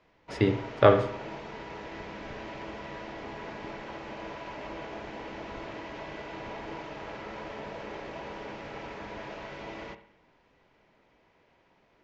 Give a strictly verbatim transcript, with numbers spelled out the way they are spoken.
Sí, ¿sabes?